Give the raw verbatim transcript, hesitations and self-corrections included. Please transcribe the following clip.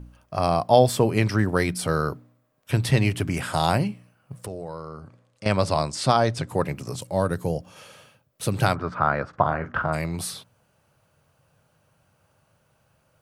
Uh, also, injury rates are continue to be high for Amazon sites, according to this article, sometimes as high as five times.